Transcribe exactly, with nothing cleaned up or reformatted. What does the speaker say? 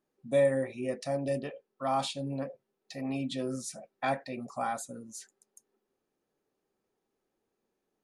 There he attended Roshan Taneja's acting classes.